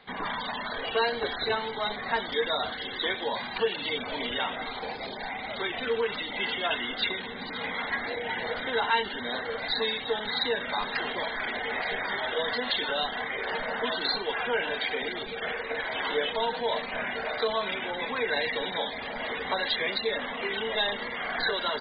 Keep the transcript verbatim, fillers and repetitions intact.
三个相关判决的结果认定不一样，所以这个问题必须要厘清。这个案子呢，追踪宪法诉讼，我争取的不只是我个人的权益，也包括中华民国未来总统他的权限不应该受到